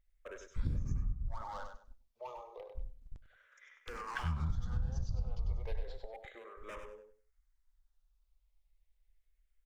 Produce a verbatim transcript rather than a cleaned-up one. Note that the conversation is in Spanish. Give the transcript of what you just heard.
Parece. Muy bueno, muy bueno. Pero no, no, no, no, como que un lado